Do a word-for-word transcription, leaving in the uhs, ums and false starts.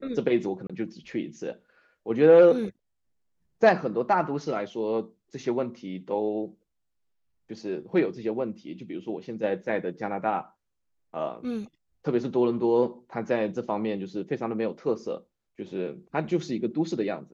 嗯、这辈子我可能就只去一次。我觉得在很多大都市来说，这些问题都就是会有这些问题。就比如说我现在在的加拿大，呃，嗯，特别是多伦多，它在这方面就是非常的没有特色，就是它就是一个都市的样子。